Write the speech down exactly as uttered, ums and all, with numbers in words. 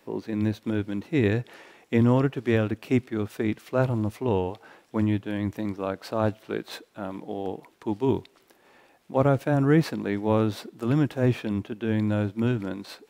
in this movement here in order to be able to keep your feet flat on the floor when you're doing things like side splits um, or pubu. What I found recently was the limitation to doing those movements